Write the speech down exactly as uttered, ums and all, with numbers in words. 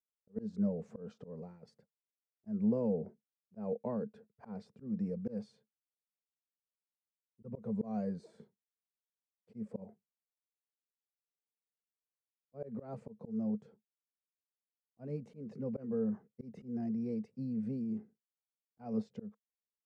There is no first or last. And lo, thou art passed through the abyss. The Book of Lies, Kifo. Biographical note. On eighteenth November eighteen ninety-eight E V, Aleister